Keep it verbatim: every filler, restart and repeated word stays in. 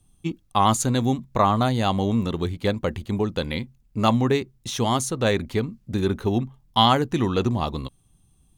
ആസനവും പ്രാണായാമവും നിർവഹിക്കാൻ പഠിക്കുമ്പോൾ തന്നെ നമ്മുടെ ശ്വാസദൈർഘ്യം ദീർഘവും ആഴത്തിലുള്ളതുമാകുന്നു.